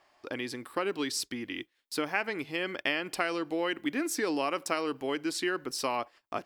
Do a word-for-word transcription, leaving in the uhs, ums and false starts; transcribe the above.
and he's incredibly speedy. So having him and Tyler Boyd, we didn't see a lot of Tyler Boyd this year, but saw a